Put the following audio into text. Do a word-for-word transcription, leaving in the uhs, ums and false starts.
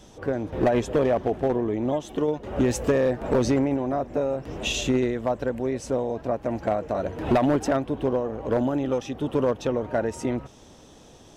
Când la istoria poporului nostru este o zi minunată și va trebui să o tratăm ca atare. La mulți ani tuturor românilor și tuturor celor care simt